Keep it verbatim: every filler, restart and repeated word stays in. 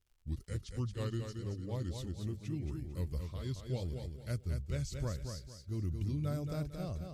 With expert guidance and a wide assortment of jewelry of the highest quality at the best price. Go to Blue Nile dot com